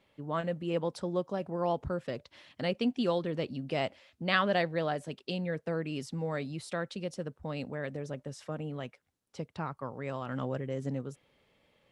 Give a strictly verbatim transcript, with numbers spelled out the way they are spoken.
We want to be able to look like we're all perfect. And I think the older that you get, now that I realize like in your thirties more, you start to get to the point where there's like this funny like TikTok or reel, I don't know what it is. And it was